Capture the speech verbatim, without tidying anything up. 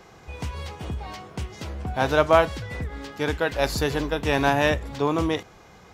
Hyderabad cricket association का कहना है दोनों में